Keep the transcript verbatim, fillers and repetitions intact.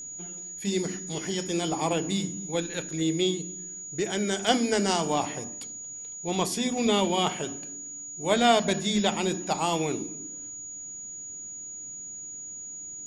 في محيطنا العربي والإقليمي بأن أمننا واحد ومصيرنا واحد ولا بديل عن التعاون